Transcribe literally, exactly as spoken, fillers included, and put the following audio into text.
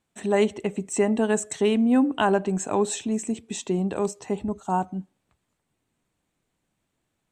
Vielleicht effizienteres Gremium, allerdings ausschließlich bestehend aus Technokraten.